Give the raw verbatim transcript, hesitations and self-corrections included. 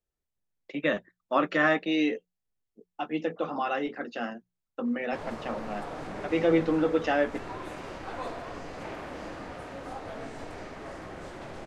ठीक है। और क्या है कि अभी तक तो हमारा ही खर्चा है, तो मेरा खर्चा हो रहा है। कभी कभी तुम लोग को चाय